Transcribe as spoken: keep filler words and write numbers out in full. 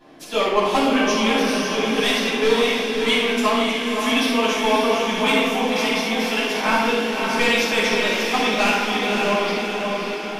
After one hundred years of the next building being returned to the Scottish Borders, we've waited forty-six years for it to happen. It's very special that it's coming back to the North.